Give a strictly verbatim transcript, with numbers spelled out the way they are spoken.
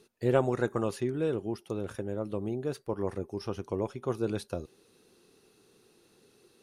Era muy reconocible el gusto del general Domínguez por los recursos ecológicos del estado.